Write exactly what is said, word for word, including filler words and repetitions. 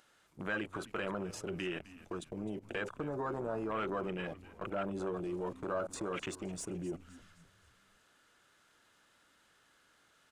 veliko spremanje Srbije koje smo mi prethodne godine, a i ove godine organizovali u okviru akcije Očistimo Srbiju.